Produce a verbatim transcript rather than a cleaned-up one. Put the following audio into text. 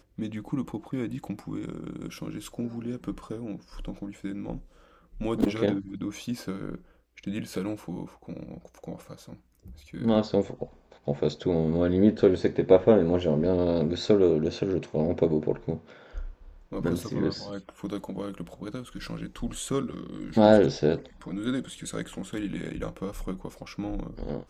Mais du coup, le proprio a dit qu'on pouvait euh, changer ce qu'on voulait à peu près, en, tant qu'on lui fait des demandes. Moi, déjà, Ok. de- d'office, euh, je t'ai dit, le salon, faut, faut qu'on faut qu'on refasse, hein. Parce que, Ouais, c'est bon, faut qu'on faut qu'on fasse tout. Moi, à la limite, toi, je sais que t'es pas fan, mais moi, j'aimerais bien. Le sol, euh, le sol, je le trouve vraiment pas beau pour le coup. bon, après, Même ça, si le. faudra voir avec, faudra qu'on voit avec le propriétaire, parce que changer tout le sol, euh, je pense Ouais, je qu'il sais. pourrait nous aider, parce que c'est vrai que son sol, il est, il est un peu affreux, quoi. Franchement, euh, Ouais.